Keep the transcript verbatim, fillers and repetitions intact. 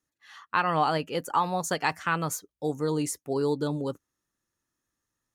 I don't know, like, it's almost like I kind of overly spoiled them with